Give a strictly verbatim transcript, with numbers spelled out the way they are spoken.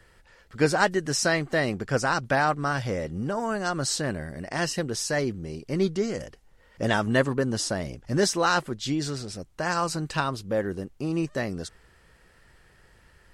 Because I did the same thing, because I bowed my head, knowing I'm a sinner, and asked him to save me, and he did. And I've never been the same. And this life with Jesus is a thousand times better than anything this